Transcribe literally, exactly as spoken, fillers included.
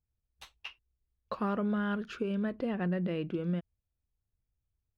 Koto maro cwer matek adada i dwe me.